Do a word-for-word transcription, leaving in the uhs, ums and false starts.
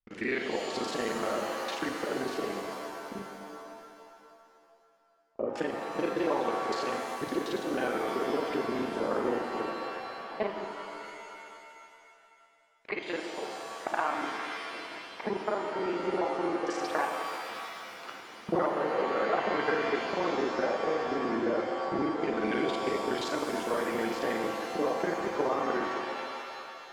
vehicle, it's the same uh, street, the same. Uh, thing. They, they all look the same. It's, it's just a matter of what your needs are. And it's just um, confirm for me you don't believe this is right. Well, I have a very good point is that every uh, week in the newspaper somebody's writing and saying, well, fifty kilometers